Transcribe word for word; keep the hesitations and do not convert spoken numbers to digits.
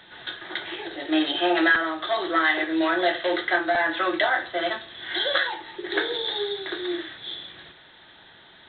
Just maybe hang them out on clothesline every morning, let folks come by and throw darts at them.